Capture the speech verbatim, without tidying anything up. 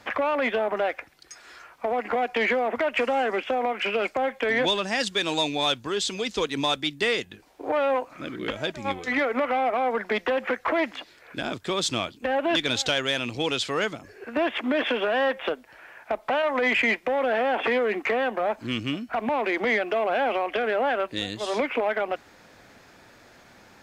Squally's Almanac. I wasn't quite too sure. I forgot your name. It's so long since I spoke to you. Well, it has been a long while, Bruce, and we thought you might be dead. Well... Maybe we were hoping you were. You, look, I, I would be dead for quids. No, of course not. Now, this, You're going to stay around and haunt us forever. This Missus Hanson, apparently she's bought a house here in Canberra. Mm-hmm. A multi-million dollar house, I'll tell you that. That's yes. what it looks like on the...